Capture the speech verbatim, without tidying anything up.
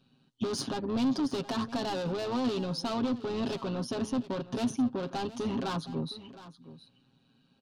Los fragmentos de cáscara de huevo de dinosaurio pueden reconocerse por tres importantes rasgos.